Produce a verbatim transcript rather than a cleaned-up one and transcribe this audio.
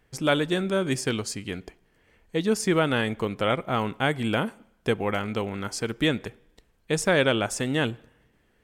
La leyenda dice lo siguiente. Ellos iban a encontrar a un águila devorando una serpiente. Esa era la señal.